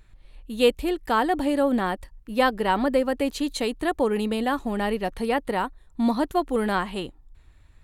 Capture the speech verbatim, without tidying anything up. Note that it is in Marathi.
येथील कालभैरवनाथ या ग्रामदेवतेची चैत्र पौर्णिमेला होणारी रथयात्रा महत्त्वपूर्ण आहे.